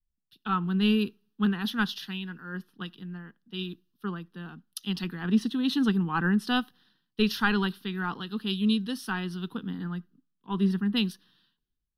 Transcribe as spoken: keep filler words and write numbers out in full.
um, when they when the astronauts train on Earth, like in their they for like the anti-gravity situations, like in water and stuff, they try to like figure out like, okay, you need this size of equipment and like all these different things.